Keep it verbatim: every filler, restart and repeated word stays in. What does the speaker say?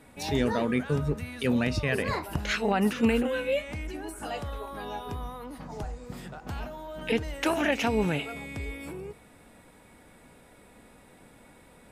सेयाव दावदैखौ एवनायसै आरो थावानो थुंनाय नङा बे एथ' बुरजा थाव होबाय